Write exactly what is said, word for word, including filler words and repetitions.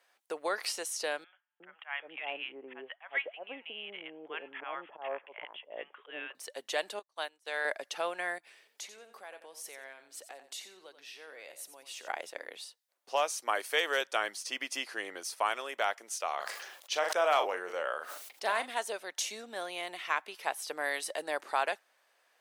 The work system from Time Beauty has everything you need in one powerful package. It includes a gentle cleanser, a toner, two incredible serums, and two luxurious moisturizers. Plus, my favorite, Dime's T B T cream is finally back in stock. Check that out while you're there. Dime has over two million happy customers, and their product